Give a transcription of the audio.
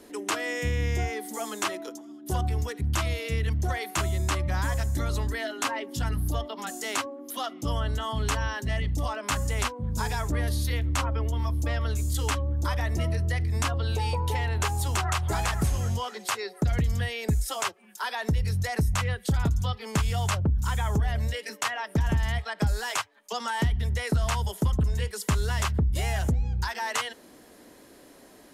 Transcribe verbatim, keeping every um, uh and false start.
away from a nigga. Fucking with the kid and pray for your nigga. I got girls in real life tryna fuck up my day. Fuck going online, that ain't part of my day. I got real shit poppin' with my family too. I got niggas that can never leave Canada too. I got two mortgages, thirty million in total. I got niggas that still try fucking me over. I got rap niggas that I gotta act like I like, but my acting days are over. Fuck them niggas for life. Yeah, I got in.